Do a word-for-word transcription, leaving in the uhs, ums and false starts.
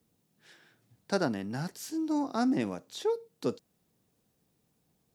ただね、夏の雨はちょっと